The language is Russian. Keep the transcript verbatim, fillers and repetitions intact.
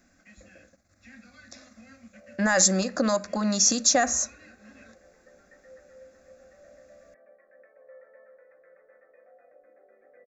Нажми кнопку «Не сейчас».